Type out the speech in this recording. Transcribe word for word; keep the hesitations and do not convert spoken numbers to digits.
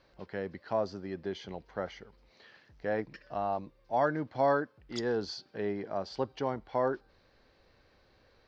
okay, because of the additional pressure. Okay, um, our new part is a, a slip joint part.